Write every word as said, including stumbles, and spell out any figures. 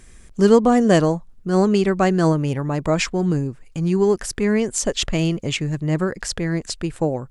Little by little, millimeter by millimeter, my brush will move, and you will experience such pain as you have never experienced before.